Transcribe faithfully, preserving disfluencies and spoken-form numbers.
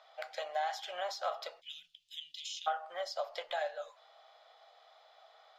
The nastiness of the plot and the sharpness of the dialogue.